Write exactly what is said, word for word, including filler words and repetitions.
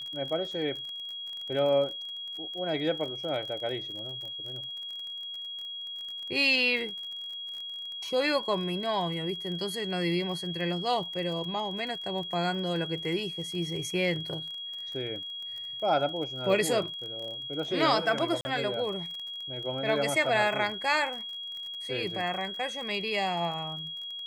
Me parece, pero un alquiler por persona está carísimo, ¿no? Más o menos. Y yo vivo con mi novio, ¿viste? Entonces nos dividimos entre los dos, pero más o menos estamos pagando lo que te dije, sí, seiscientos. Sí. Ah, tampoco es una por locura, eso, pero, pero sí. No, tampoco es una locura. Pero aunque sea para arrancar, sí, sí, sí, para arrancar yo me iría